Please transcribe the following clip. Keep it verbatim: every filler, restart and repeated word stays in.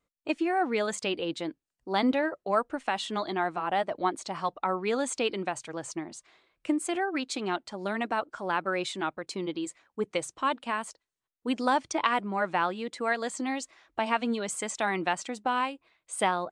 If you're a real estate agent, lender, or professional in Arvada that wants to help our real estate investor listeners, consider reaching out to learn about collaboration opportunities with this podcast. We'd love to add more value to our listeners by having you assist our investors buy, sell,